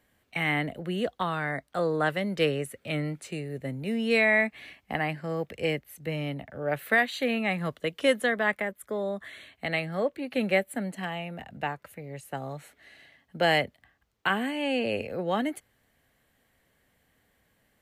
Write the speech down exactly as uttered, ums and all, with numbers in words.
And we are eleven days into the new year, and I hope it's been refreshing. I hope the kids are back at school, and I hope you can get some time back for yourself. But I wanted to